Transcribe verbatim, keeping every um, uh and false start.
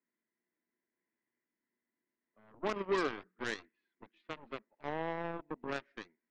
Uh, one word phrase, which sums up all the blessings